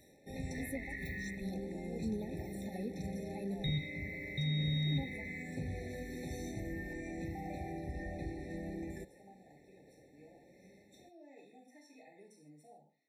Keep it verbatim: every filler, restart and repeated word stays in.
Diese Wasserstraßen wurden lange Zeit eine 사실이 알려지면서